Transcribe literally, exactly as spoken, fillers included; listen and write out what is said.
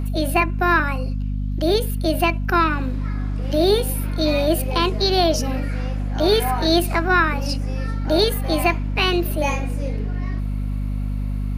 is a ball. This is a comb. This is an eraser. This is a watch. This is a pencil.